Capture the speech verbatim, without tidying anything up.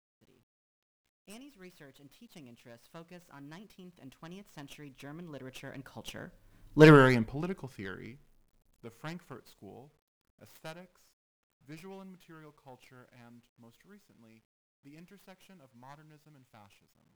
Annie's research and teaching interests focus on nineteenth and twentieth century German literature and culture, literary and political theory, the Frankfurt School, aesthetics, visual and material culture, and, most recently, the intersection of modernism and fascism.